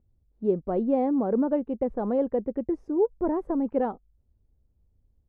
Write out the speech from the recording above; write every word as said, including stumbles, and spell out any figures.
என் பையன் மருமகள் கிட்ட சமையல் கத்துக்கிட்டு சூப்பரா சமைக்கிறான்.